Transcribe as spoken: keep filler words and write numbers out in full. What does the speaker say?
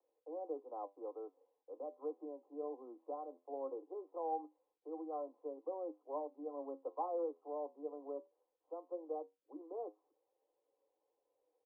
and as an outfielder. And that's Rick Ankiel, who's down in Florida at his home. Here we are in Saint Louis. We're all dealing with the virus. We're all dealing with something that we miss.